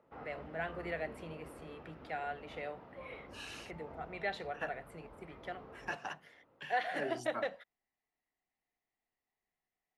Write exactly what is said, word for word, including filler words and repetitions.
Beh, un branco di ragazzini che si picchia al liceo. Che devo fare? Mi piace guardare ragazzini che si picchiano. Eh, ci sta.